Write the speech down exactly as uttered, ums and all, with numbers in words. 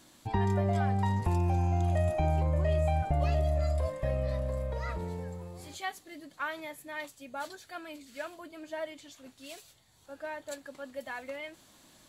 Сейчас придут Аня с Настей и бабушка, мы их ждем, будем жарить шашлыки, пока только подготавливаем.